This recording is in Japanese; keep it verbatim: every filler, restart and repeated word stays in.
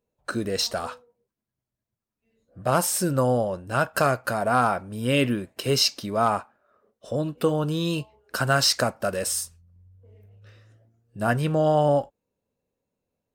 クでした。バスの中から見える景色は本当に悲しかったです。何も